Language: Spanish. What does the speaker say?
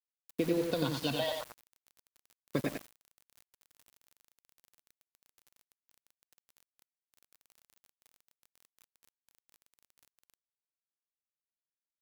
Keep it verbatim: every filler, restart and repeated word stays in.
¿Qué te gusta más? ¿La playa? Cuéntame.